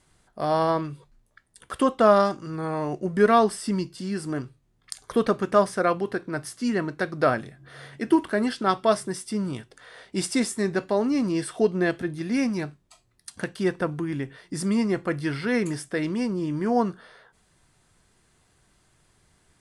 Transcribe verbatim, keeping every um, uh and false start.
Кто-то убирал семитизмы, кто-то пытался работать над стилем и так далее. И тут, конечно, опасности нет. Естественные дополнения, исходные определения какие-то были, изменения падежей, местоимений, имен.